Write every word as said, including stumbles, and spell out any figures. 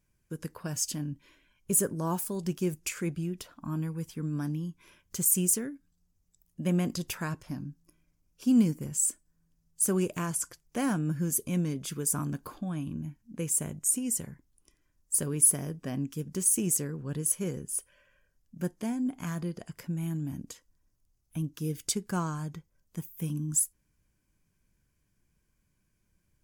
with the question, is it lawful to give tribute, honor with your money, to Caesar? They meant to trap him. He knew this. So he asked them whose image was on the coin. They said, Caesar. So he said, then give to Caesar what is his. But then added a commandment, and give to God the things